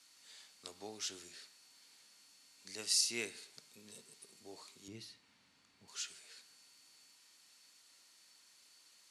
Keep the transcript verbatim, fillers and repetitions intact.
но Бог живых. Для всех Бог есть, Бог живых.